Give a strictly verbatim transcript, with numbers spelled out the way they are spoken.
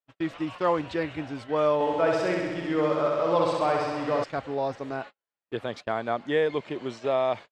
fifty, throw in Jenkins as well. They seem to give you a, a lot of space, and you guys capitalised on that. Yeah, thanks, Kane. Um, yeah, look, it was uh,